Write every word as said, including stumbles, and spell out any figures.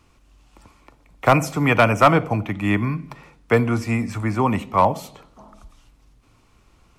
Kannst du mir deine Sammelpunkte geben, wenn du sie sowieso nicht brauchst?